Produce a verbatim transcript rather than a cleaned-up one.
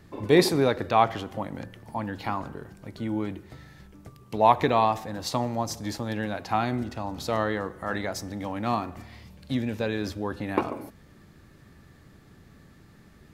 Basically like a doctor's appointment on your calendar. Like you would block it off, and if someone wants to do something during that time, you tell them, sorry, I already got something going on, even if that is working out.